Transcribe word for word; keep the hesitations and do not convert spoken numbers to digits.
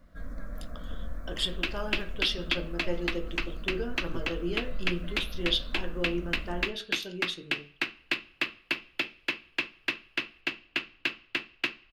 Executar les actuacions en matèria d'agricultura, ramaderia i indústries agroalimentàries que se li assignin.